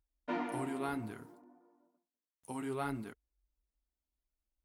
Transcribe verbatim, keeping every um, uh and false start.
Audiolandr, Audiolandr.